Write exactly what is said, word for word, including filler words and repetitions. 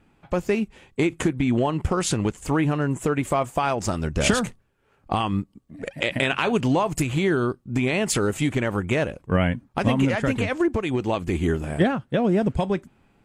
Apathy, it could be one person with three hundred thirty-five files on their desk. Sure. Um, and I would love to hear the answer if you can ever get it. Right. I think well, I think to... everybody would love to hear that. Yeah. Oh, yeah. The public